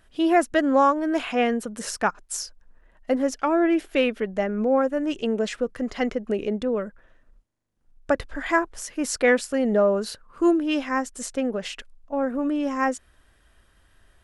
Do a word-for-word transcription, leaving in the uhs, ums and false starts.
He has been long in the hands of the Scots, and has already favoured them more than the English will contentedly endure. But perhaps he scarcely knows whom he has distinguished, or whom he has